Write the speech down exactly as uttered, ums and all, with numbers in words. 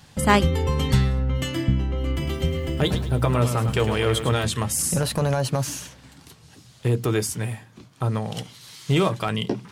はい、中村さん今日もよろしくお願いします。よろしくお願いします。えーっとですねあのにわかに